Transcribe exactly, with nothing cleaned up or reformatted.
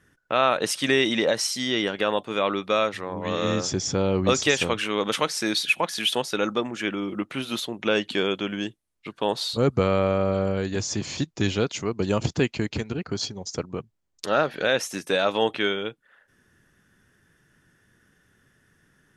Ah, est-ce qu'il est, il est assis et il regarde un peu vers le bas, genre. Oui, euh, c'est ça, oui, Ok, c'est je crois ça. que je, vois. Bah, je crois que c'est, je crois que c'est justement c'est l'album où j'ai le, le plus de sons de like euh, de lui, je pense. Ouais, bah, il y a ses feats déjà, tu vois. Bah, il y a un feat avec euh, Kendrick aussi dans cet album. Ah, ouais, c'était avant que.